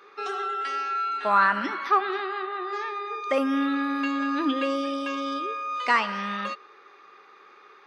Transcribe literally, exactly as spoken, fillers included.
Quán thông tình lý cảnh